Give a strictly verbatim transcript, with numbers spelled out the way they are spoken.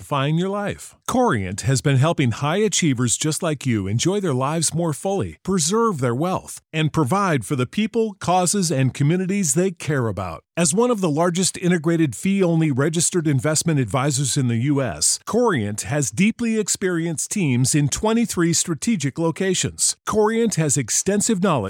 Simplifying your life. Corient has been helping high achievers just like you enjoy their lives more fully, preserve their wealth, and provide for the people, causes, and communities they care about. As one of the largest integrated fee-only registered investment advisors in the U S, Corient has deeply experienced teams in twenty-three strategic locations. Corient has extensive knowledge